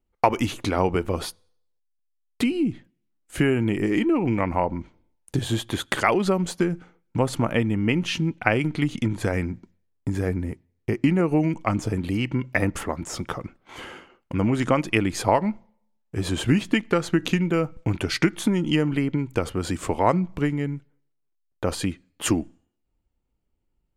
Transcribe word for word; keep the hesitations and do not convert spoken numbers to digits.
Aber ich glaube, was die für eine Erinnerung dann haben, das ist das Grausamste, was man einem Menschen eigentlich in, sein, in seine Erinnerung an sein Leben einpflanzen kann. Und da muss ich ganz ehrlich sagen, es ist wichtig, dass wir Kinder unterstützen in ihrem Leben, dass wir sie voranbringen, dass sie zu